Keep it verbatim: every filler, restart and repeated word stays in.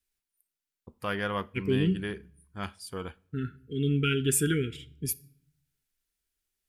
Hatta gel bak Bak bununla onun ilgili. Heh söyle. heh, onun belgeseli var. İs-